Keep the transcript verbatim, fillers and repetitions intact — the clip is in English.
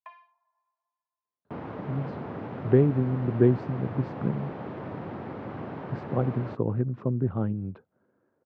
Bathing in the basin of the spring, the spider saw him from behind